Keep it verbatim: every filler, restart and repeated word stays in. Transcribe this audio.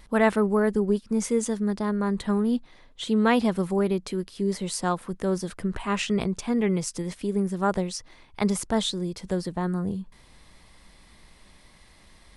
Whatever were the weaknesses of Madame Montoni, she might have avoided to accuse herself with those of compassion and tenderness to the feelings of others, and especially to those of Emily.